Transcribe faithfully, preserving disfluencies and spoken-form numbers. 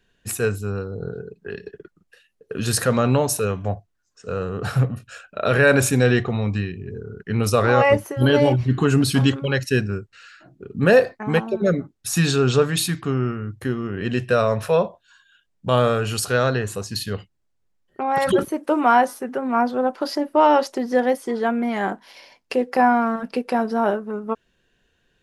seize, euh, et jusqu'à maintenant, c'est bon. ça- Rien n'est signalé, comme on dit. Euh, Il nous a rien Ouais, c'est donné, vrai. donc du coup, je me suis Ah, déconnecté de. Mais, mais quand ah. même, si je- j'avais su que, que il était un fort, bah, je serais allé, ça c'est sûr. Parce Ouais, bah que, c'est dommage, c'est dommage. Bah, la prochaine fois, je te dirai si jamais euh, quelqu'un quelqu'un vient,